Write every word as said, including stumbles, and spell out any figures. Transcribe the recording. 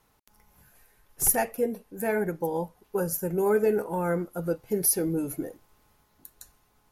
Second Veritable was the northern arm of a pincer movement.